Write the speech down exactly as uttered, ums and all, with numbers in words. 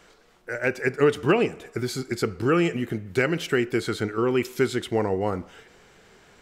It, it, oh, it's brilliant. This is, it's a brilliant, you can demonstrate this as an early physics one oh one.